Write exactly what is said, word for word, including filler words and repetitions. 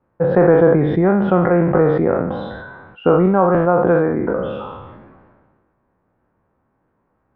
Les seves edicions són reimpressions, sovint obres d'altres editors.